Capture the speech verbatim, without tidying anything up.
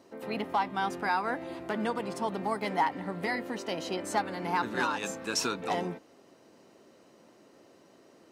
Three to five miles per hour, but nobody told the Morgan that. In her very first day, she hit seven and a half knots. Really, that's a, and